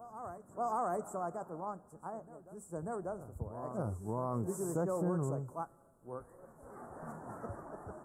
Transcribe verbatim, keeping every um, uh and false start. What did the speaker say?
All right. Well, all right. So I got the wrong. T I, this is I've never done this before. Actually. Yeah, wrong Usually section. Usually the show works like clockwork.